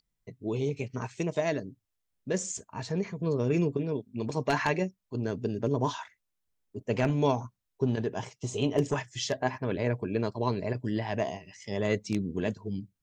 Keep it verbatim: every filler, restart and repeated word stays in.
وهي كانت معفنه فعلا. بس عشان احنا كنا صغيرين وكنا بننبسط بقى حاجه، كنا بالنسبه لنا بحر والتجمع. كنا بنبقى تسعين ألف واحد في الشقة، احنا والعيلة كلنا طبعا، العيلة كلها بقى خالاتي وولادهم